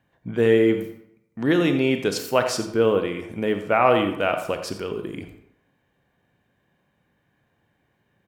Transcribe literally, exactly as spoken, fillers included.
they really need this flexibility, and they value that flexibility.